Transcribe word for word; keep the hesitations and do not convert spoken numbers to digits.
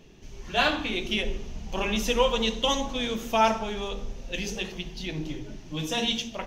Плямки, які пролісеровані тонкою фарбою різних відтінків. Ця річ